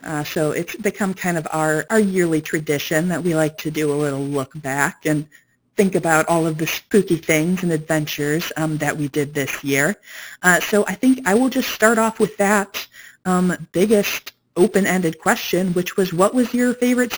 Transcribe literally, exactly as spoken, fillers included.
Uh, so it's become kind of our, our yearly tradition that we like to do a little look back and think about all of the spooky things and adventures um, that we did this year. Uh, so I think I will just start off with that um, biggest open-ended question, which was, what was your favorite